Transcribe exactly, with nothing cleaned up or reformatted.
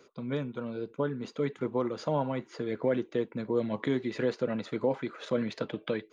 on veendunud, et valmis toit võib olla sama maitsev ja kvaliteetne kui oma köögis, restoranis või kohvikus valmistatud toit.